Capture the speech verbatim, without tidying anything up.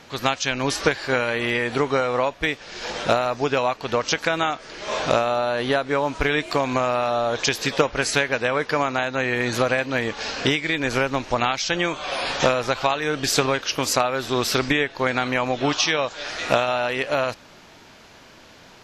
Značajan uspeh i drugoj Evropi bude ovako dočekana. Ja bi ovom prilikom čestitao pre svega devojkama na jednoj izvanrednoj igri, na izvanrednom ponašanju. Zahvalio bi se Odbojkaškom savezu Srbije koji nam je omogućio